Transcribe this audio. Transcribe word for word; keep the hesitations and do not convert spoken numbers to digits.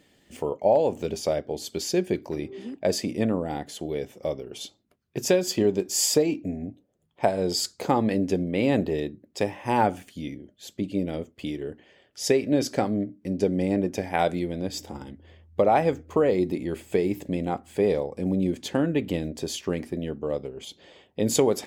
for all of the disciples specifically mm-hmm. as he interacts with others. It says here that Satan has come and demanded to have you. Speaking of Peter, Satan has come and demanded to have you in this time. But I have prayed that your faith may not fail, and when you have turned again to strengthen your brothers. And so what's